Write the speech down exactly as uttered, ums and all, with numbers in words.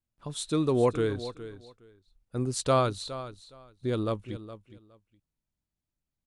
How still the water is, and the stars, they are lovely.